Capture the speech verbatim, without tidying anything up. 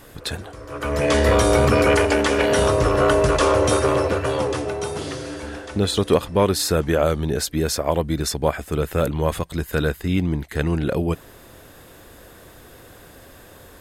Putain. نشرة أخبار السابعة من إس بي إس عربي لصباح الثلاثاء الموافق للثلاثين من كانون الأول